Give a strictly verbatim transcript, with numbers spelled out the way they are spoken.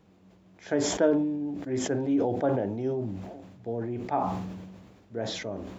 Tristan recently opened a new Boribap restaurant